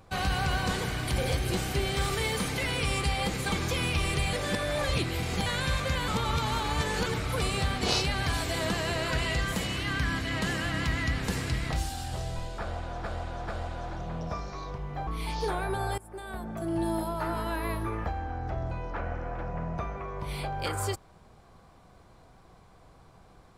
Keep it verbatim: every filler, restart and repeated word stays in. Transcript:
It's just